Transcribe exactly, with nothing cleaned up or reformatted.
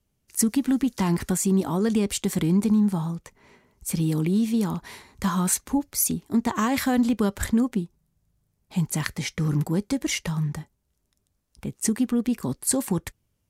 Zugi-Blubi denkt an seine allerliebsten Freunde im Wald. Die Ria Olivia, der Hase Pupsi und der Eichhörnli-Bub Knubi. Haben sich den Sturm gut überstanden? Der Zugi-Blubi geht sofort